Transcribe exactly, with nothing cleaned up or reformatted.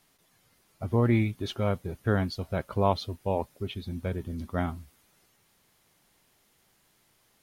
I've already described the appearance of that colossal bulk which is embedded in the ground.